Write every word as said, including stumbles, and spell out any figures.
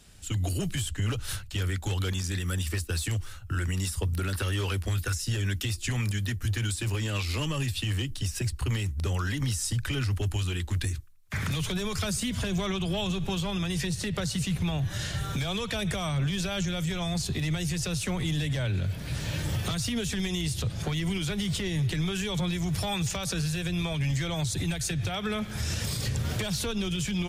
ce groupuscule qui avait co-organisé les manifestations. Le ministre de l'Intérieur répondait ainsi à une question du député de Sévrien Jean-Marie Fievé qui s'exprimait dans l'hémicycle. Je vous propose de l'écouter. Notre démocratie prévoit le droit aux opposants de manifester pacifiquement, mais en aucun cas l'usage de la violence et des manifestations illégales. Ainsi, Monsieur le ministre, pourriez-vous nous indiquer quelles mesures entendez-vous prendre face à ces événements d'une violence inacceptable ? Personne n'est au-dessus de nos